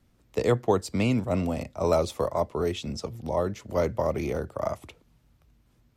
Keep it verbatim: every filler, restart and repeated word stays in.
The airport's main runway allows for operations of large, wide-body aircraft.